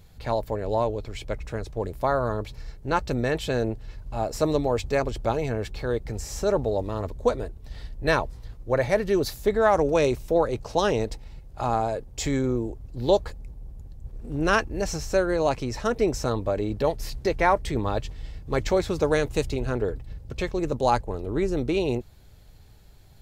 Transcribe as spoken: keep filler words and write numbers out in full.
California law with respect to transporting firearms, not to mention uh, some of the more established bounty hunters carry a considerable amount of equipment. Now, what I had to do was figure out a way for a client uh, to look not necessarily like he's hunting somebody, don't stick out too much. My choice was the Ram fifteen hundred, particularly the black one. The reason being,